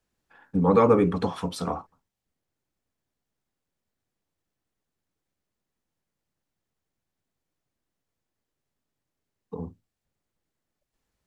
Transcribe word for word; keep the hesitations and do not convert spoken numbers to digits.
الموضوع ده بيبقى تحفة بصراحة.